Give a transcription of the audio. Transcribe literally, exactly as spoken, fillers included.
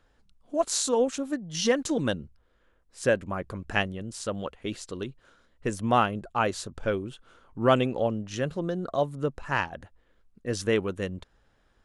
"What sort of a gentleman?" said my companion somewhat hastily, his mind, I suppose, running on gentlemen of the pad, as they were then.